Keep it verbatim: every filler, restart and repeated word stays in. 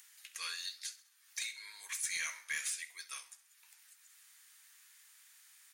dweud dim wrthi am beth ddigwyddodd.